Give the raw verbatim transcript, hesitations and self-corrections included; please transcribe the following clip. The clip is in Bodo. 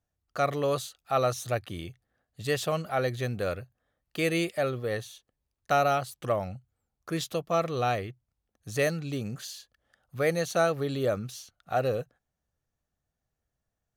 Carolus Alazraqui, Jason Alexander, Cary Elwes, तारा strong, Christopher Lloyd, Jane Lynch, Vanessa Williams आरो